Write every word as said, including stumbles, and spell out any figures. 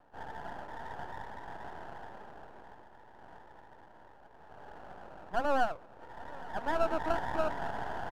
Hello, another deflection.